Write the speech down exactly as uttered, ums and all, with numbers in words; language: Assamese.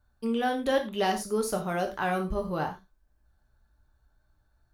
ইংলণ্ডত গ্লাছগো চহৰত আৰম্ভ হোৱা